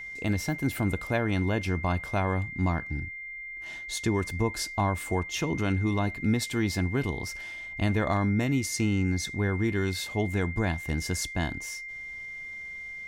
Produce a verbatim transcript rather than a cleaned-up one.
In a sentence from the Clarion Ledger by Clara Martin. Stewart's books are for children who like mysteries and riddles, and there are many scenes where readers hold their breath in suspense.